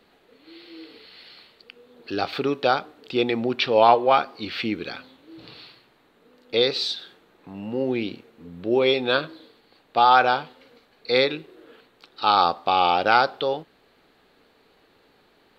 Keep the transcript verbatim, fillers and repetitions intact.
La fruta tiene mucho agua y fibra. Es muy buena para el aparato